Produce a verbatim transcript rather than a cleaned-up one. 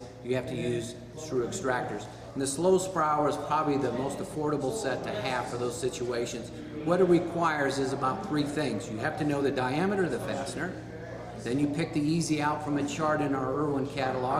you have to use screw extractors. And the slow sprouler is probably the most affordable set to have for those situations. What it requires is about three things. You have to know the diameter of the fastener. Then you pick the easy out from a chart in our Irwin catalog.